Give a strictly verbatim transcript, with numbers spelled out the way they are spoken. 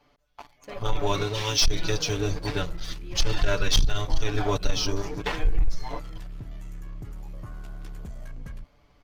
من وارد آن شرکت شده بودم چون در رشته‌ام خیلی با تجربه بودم.